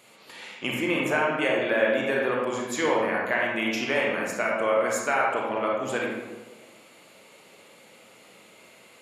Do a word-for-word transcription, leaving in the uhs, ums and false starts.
Infine in Zambia il leader dell'opposizione, Hakainde Hichilema, è stato arrestato con l'accusa di